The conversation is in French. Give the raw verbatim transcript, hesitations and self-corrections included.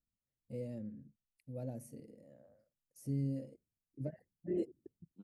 Et euh, voilà, c'est, euh, c'est, voilà.